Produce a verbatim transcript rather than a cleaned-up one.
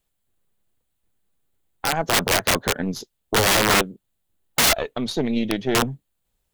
I have to have blackout curtains where I live. Uh, I'm assuming you do too?